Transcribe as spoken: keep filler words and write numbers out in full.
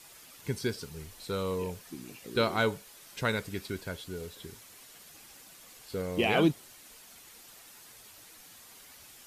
consistently. So yeah, I try not to get too attached to those two. So yeah, yeah. I would.